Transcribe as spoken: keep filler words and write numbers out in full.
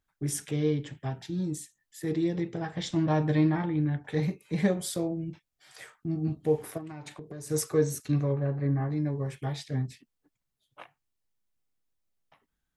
o skate, o patins, seria ali pela questão da adrenalina, porque eu sou um, um pouco fanático por essas coisas que envolvem adrenalina, eu gosto bastante.